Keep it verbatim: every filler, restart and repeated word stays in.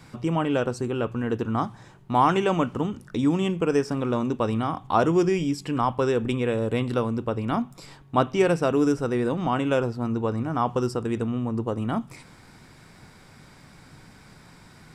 மத்திய மாநில அரசுகள் அப்படின்னு எடுத்துட்டோம்னா மாநில மற்றும் யூனியன் பிரதேசங்களில் வந்து பார்த்திங்கன்னா அறுபது ஈஸ்ட்டு நாற்பது அப்படிங்கிற ரேஞ்சில் வந்து பார்த்திங்கன்னா மத்திய அரசு அறுபது சதவீதமும் மாநில அரசு வந்து பார்த்திங்கன்னா நாற்பது சதவீதமும் வந்து பார்த்திங்கன்னா